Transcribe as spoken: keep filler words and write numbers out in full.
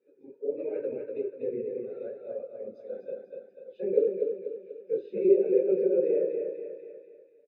പൂർണ്ണമായിട്ട് മാറ്റി നേടിയിരിക്കുന്നതാണ് മനസ്സിലാക്കുന്നത്. പക്ഷെങ്കിൽ കൃഷി അഗ്രികൾച്ചർ